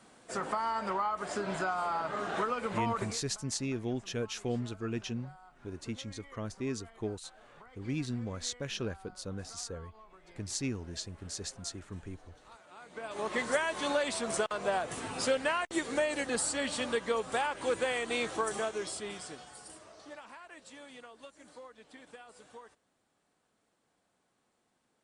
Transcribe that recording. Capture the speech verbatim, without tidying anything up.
Are fine. The Robertsons, uh, we're looking forward. The inconsistency of all church forms of religion with the teachings of Christ is, of course, the reason why special efforts are necessary to conceal this inconsistency from people. I bet. Well, congratulations on that. So now you've made a decision to go back with A and E for another season. You know, how did you, you know, looking forward to two thousand fourteen?